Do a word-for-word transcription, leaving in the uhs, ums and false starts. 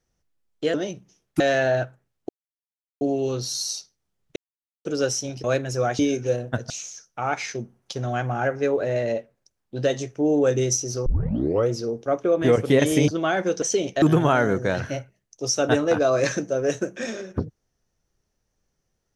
E também, é, os outros assim, que mas eu acho que, acho que não é Marvel, é do Deadpool, ali, esses outros, o próprio Pior que é Homem-Formiga, sim, do Marvel, tô assim, tudo Marvel, cara. é, tô sabendo legal, é, tá vendo?